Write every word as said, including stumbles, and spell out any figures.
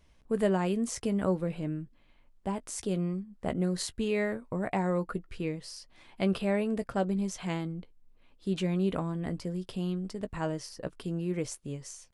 with a lion's skin over him, that skin that no spear or arrow could pierce, and carrying the club in his hand, he journeyed on until he came to the palace of King Eurystheus.